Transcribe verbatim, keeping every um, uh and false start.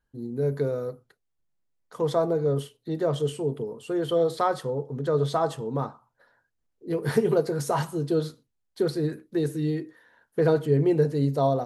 你那个扣杀那个一定要是速度，所以说杀球我们叫做杀球嘛，用用了这个杀字就是就是类似于非常绝命的这一招了。